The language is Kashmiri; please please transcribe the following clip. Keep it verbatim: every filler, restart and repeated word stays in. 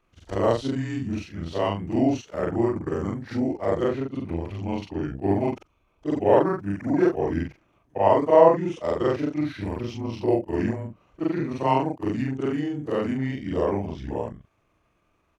سراسری یُس اِنسان دوست ایڈوٲرڈ برینن چھُ ارداہ شیٚتھ تہٕ دُہٲٹھس منٛز قٲیِم کوٚرمُت تہٕ گورمنٹ وکٹوریا کالج پالکاڈ یُس ارداہ شیٚتھ تہٕ شُہٲٹھس منٛز گوٚو قٲیِم تہٕ ہندوستانُک قدیٖم تریٖن تعلیٖمی اِدارو منٛز یِوان